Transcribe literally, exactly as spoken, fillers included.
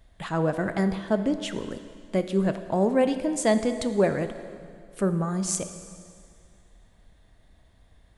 however, and habitually, that you have already consented to wear it for my sake.